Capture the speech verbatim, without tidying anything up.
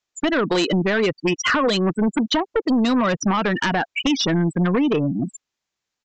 considerably in various retellings and subjected to numerous modern adaptations and readings.